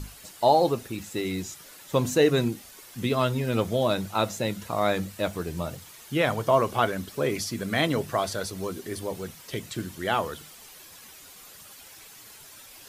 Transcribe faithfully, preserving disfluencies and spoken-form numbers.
all the P Cs. So I'm saving beyond unit of one, I've saved time, effort, and money. Yeah, with Autopilot in place, see, the manual process of what is what would take two to three hours.